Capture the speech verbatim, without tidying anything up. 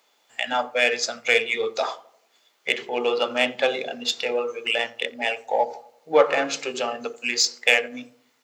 An comparison rarely होता. It follows a mentally unstable vigilante male cop who attempts to join the police academy